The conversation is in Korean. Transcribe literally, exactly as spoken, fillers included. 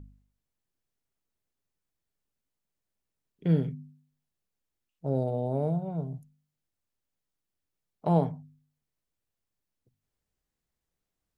응. 어, 어,